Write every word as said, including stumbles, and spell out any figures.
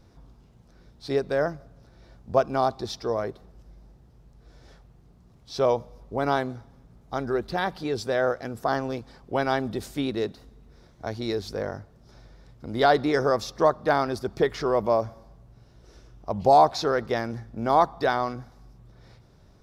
See it there? But not destroyed. So when I'm under attack, he is there. And finally, when I'm defeated, uh, he is there. And the idea here of struck down is the picture of a, a boxer again, knocked down.